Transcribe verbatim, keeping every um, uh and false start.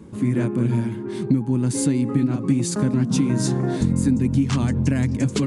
भी रैपर है मैं बोला सही बिना बेस करना चीज जिंदगी हार्ड ट्रैक एफर्ट